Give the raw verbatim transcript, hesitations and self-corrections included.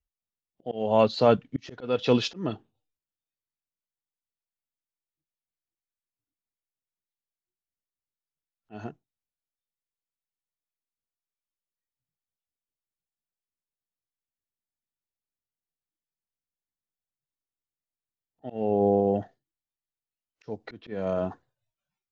Oha, saat üçe kadar çalıştın mı? Aha. Oo, çok kötü ya.